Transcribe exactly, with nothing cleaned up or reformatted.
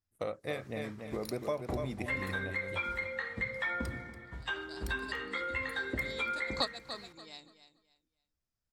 فإيه يعني بطار كوميدي خلينا نحكي. انا كذا كوميدي كلمتك كوميدي يعني